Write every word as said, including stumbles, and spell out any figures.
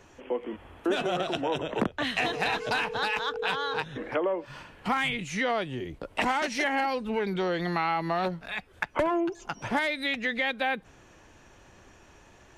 Fucking motherfucker. Hello? Hi, Georgie. How's your health been doing, Mama? Who? Hey, did you get that